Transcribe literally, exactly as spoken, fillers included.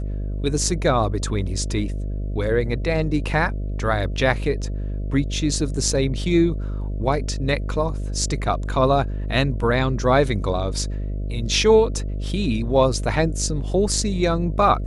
with a cigar between his teeth, wearing a dandy cap, drab jacket, breeches of the same hue, white neckcloth, stick-up collar, and brown driving gloves. In short, he was the handsome, horsey young buck